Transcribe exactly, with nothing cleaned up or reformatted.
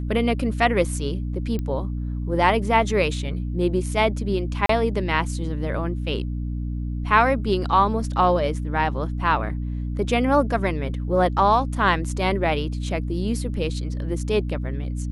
But in a confederacy, the people, without exaggeration, may be said to be entirely the masters of their own fate. Power being almost always the rival of power, the general government will at all times stand ready to check the usurpations of the state governments,